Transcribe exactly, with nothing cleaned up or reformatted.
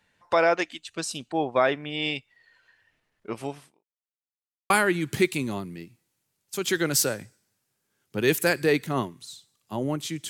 Parada que, tipo assim, pô, vai me... Eu vou... Why are you picking on me? That's what you're going to say. But if that day comes, I want you